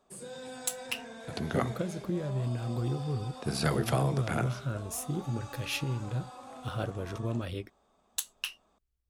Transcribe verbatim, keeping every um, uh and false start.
Let them go. This is how we follow the path.